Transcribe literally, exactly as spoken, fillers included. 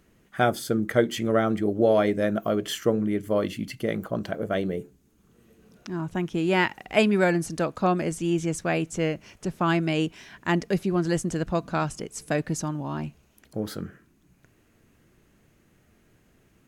have some coaching around your why, then I would strongly advise you to get in contact with Amy. Oh, thank you. Yeah, amy rowlandson dot com is the easiest way to, to find me. And if you want to listen to the podcast, it's Focus on Why. Awesome.